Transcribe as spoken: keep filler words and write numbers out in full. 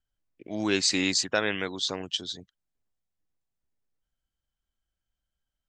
Uy, sí, sí, también me gusta mucho, sí.